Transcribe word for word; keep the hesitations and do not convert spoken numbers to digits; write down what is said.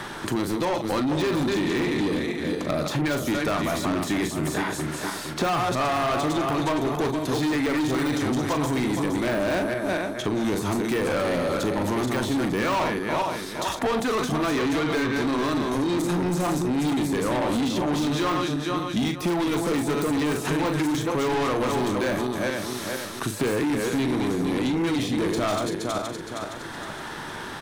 통해서도 언제든지 예, 아, 참여할 수 있다 말씀을 드리겠습니다. 자, 아, 전국 방방곡곡 다시 얘기하면 저희는 전국 방송이기 때문에 전국에서 함께 어, 저희 방송을 함께 하시는데요. 첫 번째로 전화 연결될 분은 공삼삼공님이세요. 이십오 년 전 이태원에서 있었던 일 사과드리고 싶어요 라고 하셨는데 글쎄 이게 무슨 얘기군요. 익명이신데 자, 자, 자, 자.